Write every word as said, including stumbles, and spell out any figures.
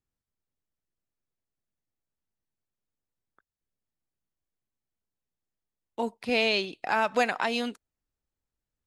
Ok, ah, bueno, hay un,